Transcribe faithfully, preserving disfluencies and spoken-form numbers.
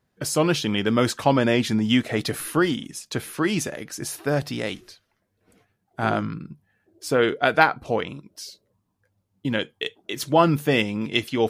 astonishingly, the most common age in the U K to freeze, to freeze eggs is thirty-eight. Um, so at that point, you know, it, it's one thing if you're